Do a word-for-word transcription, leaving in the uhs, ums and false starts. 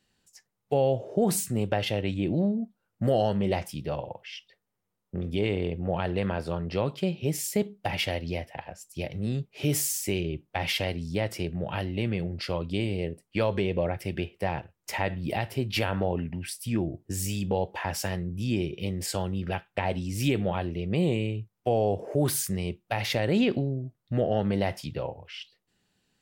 با حسن بشره او معاملتی داشت. میگه معلم از آنجا که حس بشریت هست، یعنی حس بشریت معلم اون شاگرد، یا به عبارت بهتر طبیعت جمال دوستی و زیبا پسندی انسانی و غریزی معلمه با حسن بشره او معاملتی داشت.